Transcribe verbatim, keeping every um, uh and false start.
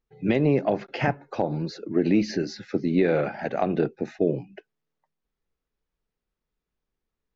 Many of Capcom's releases for the year had underperformed.